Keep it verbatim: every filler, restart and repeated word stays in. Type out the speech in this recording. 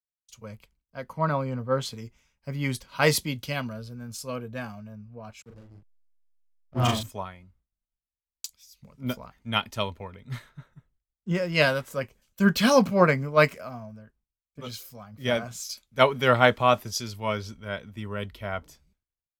Stwick at Cornell University have used high-speed cameras and then slowed it down and watched what they do. Which um, is flying. It's more than no, flying. Not teleporting. yeah, yeah, that's like, they're teleporting. Like, oh, they're, they're just flying yeah, fast. That, their hypothesis was that the red-capped